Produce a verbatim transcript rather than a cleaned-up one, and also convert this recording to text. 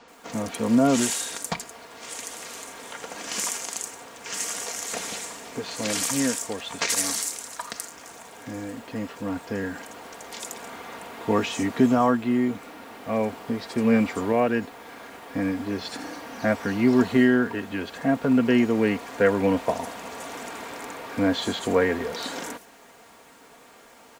I don't know if you'll notice this limb here courses down, and it came from right there. Of course, you could argue, oh, these two limbs were rotted, and it just, after you were here, it just happened to be the week they were going to fall. And that's just the way it is.